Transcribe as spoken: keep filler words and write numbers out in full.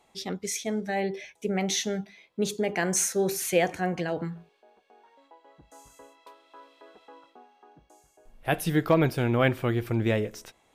Ein bisschen, weil die Menschen nicht mehr ganz so sehr dran glauben. Herzlich willkommen zu einer neuen Folge von Wer jetzt?